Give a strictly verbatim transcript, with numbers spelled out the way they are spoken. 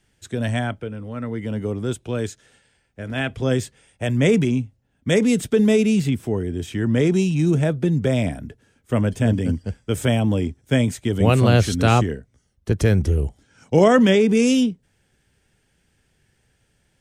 it's going to happen and when are we going to go to this place and that place. And maybe, maybe it's been made easy for you this year. Maybe you have been banned from attending the family Thanksgiving One function last stop this year. To tend to. Or maybe